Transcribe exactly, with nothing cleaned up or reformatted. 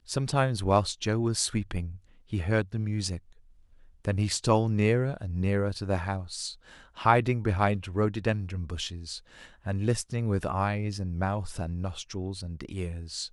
Sometimes whilst Joe was sweeping, he heard the music. Then he stole nearer and nearer to the house, hiding behind rhododendron bushes, and listening with eyes and mouth and nostrils and ears.